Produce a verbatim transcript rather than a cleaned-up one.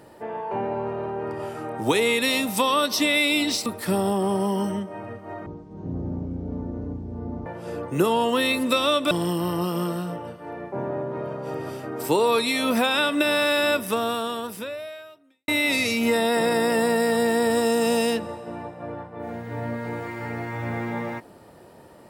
Waiting for change to come, knowing the best, for you have never failed me yet.